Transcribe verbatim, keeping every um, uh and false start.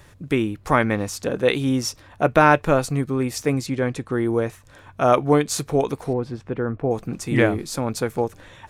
be Prime Minister, that he's a bad person who believes things you don't agree with, uh, won't support the causes that are important to you, yeah. so on and so forth.